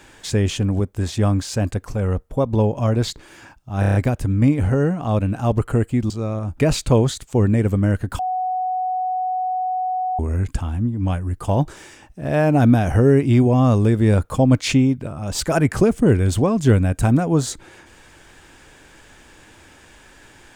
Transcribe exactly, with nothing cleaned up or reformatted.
conversation with this young Santa Clara Pueblo artist. I got to meet her out in Albuquerque as a guest host for Native America time, you might recall. And I met her, Iwa, Olivia Comachit, uh, Scotty Clifford as well during that time. That was